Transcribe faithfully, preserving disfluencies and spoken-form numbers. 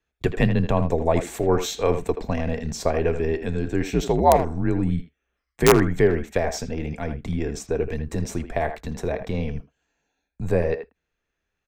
dependent on the life force of the planet inside of it. And there's just a lot of really very, very fascinating ideas that have been densely packed into that game that